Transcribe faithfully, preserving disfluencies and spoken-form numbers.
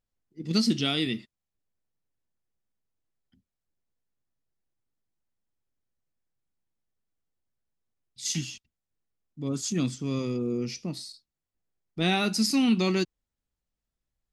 Et pourtant, c'est déjà arrivé. Si. Bah, si, en soi, euh, je pense. Bah, de toute façon, dans le.